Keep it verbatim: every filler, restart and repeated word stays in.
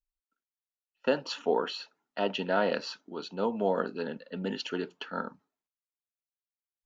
Thenceforth, Agenius was no more than an administrative term.